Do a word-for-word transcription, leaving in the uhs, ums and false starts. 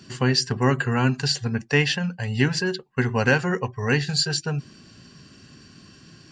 ways to work around this limitation and use it with whatever operation system